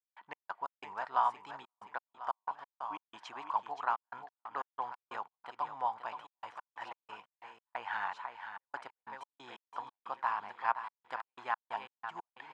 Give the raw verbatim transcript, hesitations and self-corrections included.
เนื่องจากว่าสิ่งแวดล้อมที่มีผลกระทบต่อวิถีชีวิตของพวกเราโดยตรงเดียวจะต้องมองไปที่ชายฝั่งทะเลชายหาดก็จะเป็นที่ตรงก็ตามนะครับจะพยายามอย่างยิ่ง